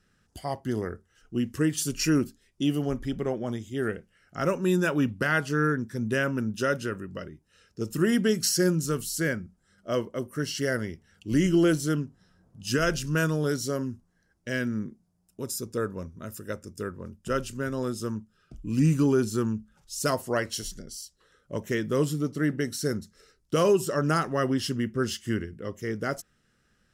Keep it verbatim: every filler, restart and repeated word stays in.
popular. We preach the truth even when people don't want to hear it. I don't mean that we badger and condemn and judge everybody. The three big sins of sin of, of Christianity: legalism, judgmentalism, and what's the third one? I forgot the third one. Judgmentalism, legalism, self-righteousness. Okay, those are the three big sins. Those are not why we should be persecuted. Okay, that's